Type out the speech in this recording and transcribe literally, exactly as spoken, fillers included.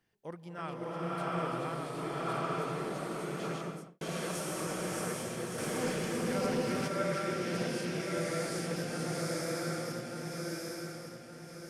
Oryginalny.